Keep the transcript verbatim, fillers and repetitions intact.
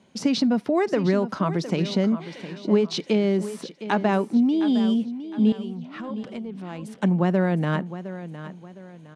conversation before the real conversation, which is about me needing help and advice on whether or not